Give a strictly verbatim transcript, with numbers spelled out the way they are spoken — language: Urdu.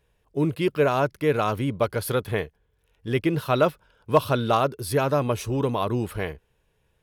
ان کی قراءت کے راوی بکثرت ہیں لیکن خلف و خلاد زیادہ مشہور و معروف ہیں۔